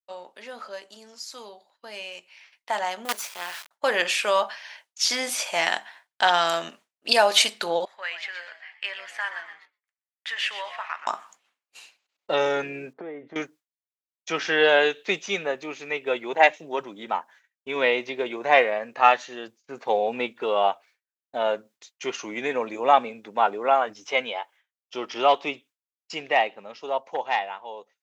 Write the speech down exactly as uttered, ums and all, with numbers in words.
有任何因素会带来目前或者说之前，嗯、要去夺回这个耶路撒冷这说法吗？嗯，对，就就是最近的，就是那个犹太复国主义嘛，因为这个犹太人他是自从那个呃，就属于那种流浪民族嘛，流浪了几千年，就直到最近代可能受到迫害，然后